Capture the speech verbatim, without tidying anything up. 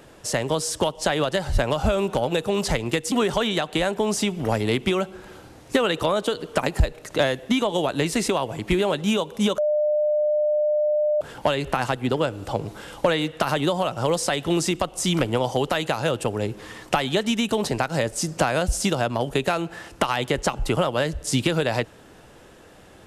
成個國際或者成個香港嘅工程嘅，會可以有幾間公司圍你標咧？因為你講得出解誒呢個個圍，你即使話圍標，因為呢、這個呢、這個我哋大廈遇到嘅唔同，我哋大廈遇到可能係好多細公司不知名用個好低價喺度做你，但係而家呢啲工程大家係知，大家知道係某幾間大嘅集團，可能或者自己佢哋係。